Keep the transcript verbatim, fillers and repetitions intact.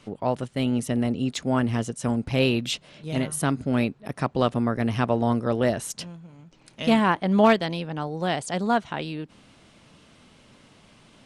all the things, and then each one has its own page. Yeah. And at some point, a couple of them are going to have a longer list. Mm-hmm. and yeah, and more than even a list. I love how you